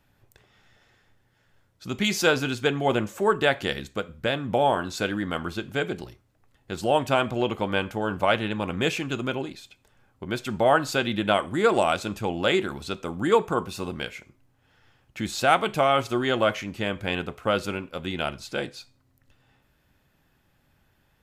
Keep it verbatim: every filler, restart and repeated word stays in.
So the piece says it has been more than four decades, but Ben Barnes said he remembers it vividly. His longtime political mentor invited him on a mission to the Middle East. What Mister Barnes said he did not realize until later was that the real purpose of the mission, to sabotage the re-election campaign of the President of the United States.